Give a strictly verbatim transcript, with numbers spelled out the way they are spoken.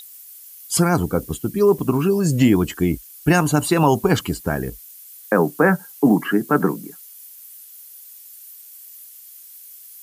Сразу как поступила, подружилась с девочкой. Прям совсем ЛПшки стали. ЛП — лучшие подруги.